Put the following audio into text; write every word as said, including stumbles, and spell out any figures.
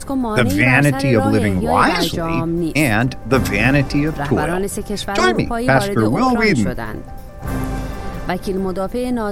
the vanity of living wisely, and the vanity of toil. Join me, Pastor Will Weedon.